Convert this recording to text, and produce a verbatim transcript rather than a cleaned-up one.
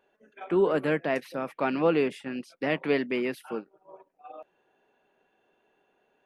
Two other types of convolutions that will be useful.